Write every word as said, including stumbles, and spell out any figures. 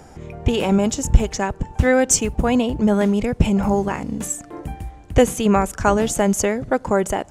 The image is picked up through a two point eight millimeter pinhole lens. The C MOS color sensor records at